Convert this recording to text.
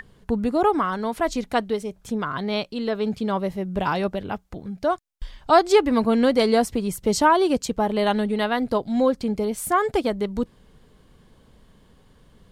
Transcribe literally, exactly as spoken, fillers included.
pubblico romano fra circa due settimane, il ventinove febbraio per l'appunto. Oggi abbiamo con noi degli ospiti speciali che ci parleranno di un evento molto interessante che ha debuttato